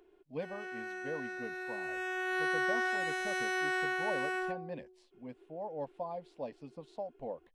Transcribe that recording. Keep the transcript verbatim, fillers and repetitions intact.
Liver is very good fried, but the best way to cook it is to broil it ten minutes with four or five slices of salt pork.